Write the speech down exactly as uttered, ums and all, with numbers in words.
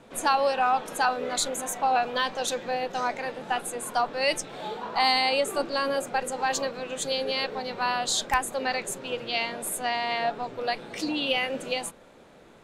Cały rok całym naszym zespołem na to, żeby tą akredytację zdobyć. Jest to dla nas bardzo ważne wyróżnienie, ponieważ customer experience, w ogóle klient jest